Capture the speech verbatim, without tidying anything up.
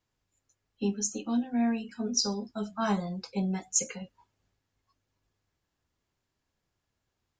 He was the Honorary Consul of Ireland in Mexico.